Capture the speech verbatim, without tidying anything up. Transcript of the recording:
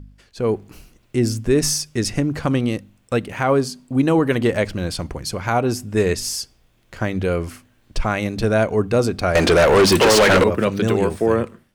So is this, is him coming in, like how is, we know we're going to get X-Men at some point. So how does this kind of tie into that, or does it tie into that, or is it just or like kind open up the door for it?